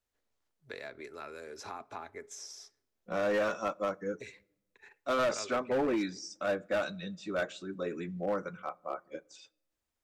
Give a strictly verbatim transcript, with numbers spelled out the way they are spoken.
But yeah, I've eaten a lot of those Hot Pockets. Uh, yeah, Hot Pockets. Uh, Stromboli's I've gotten into actually lately more than Hot Pockets.